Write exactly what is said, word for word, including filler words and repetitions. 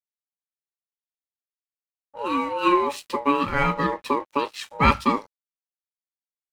You used to be able to pitch better.